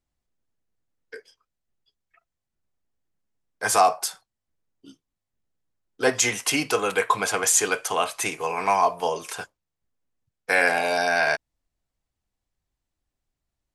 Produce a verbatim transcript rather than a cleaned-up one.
Esatto. Leggi il titolo ed è come se avessi letto l'articolo, no? A volte. Eh,